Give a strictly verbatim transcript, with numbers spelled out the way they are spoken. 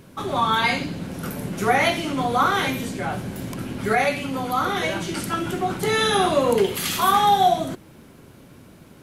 Line, dragging the line, just drop it. Dragging the line, she's comfortable too. Oh!